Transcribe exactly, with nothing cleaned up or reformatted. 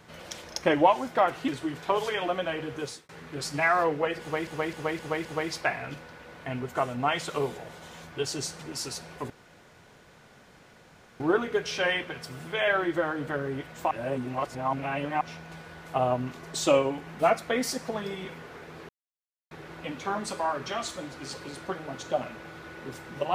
Okay, what we've got here is we've totally eliminated this, this narrow waist, waist, waist, waist, waist, waistband, and we've got a nice oval. This is, this is a really good shape. It's very, very, very fun. Um, so that's basically, in terms of our adjustments, is, is pretty much done. With the